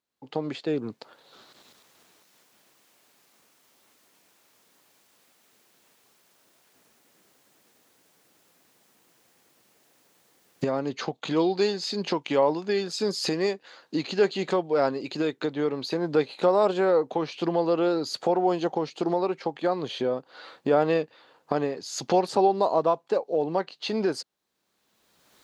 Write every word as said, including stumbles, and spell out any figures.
Tombiş değildin. Yani çok kilolu değilsin, çok yağlı değilsin. Seni iki dakika yani iki dakika diyorum. Seni dakikalarca koşturmaları, spor boyunca koşturmaları çok yanlış ya. Yani hani spor salonuna adapte olmak için de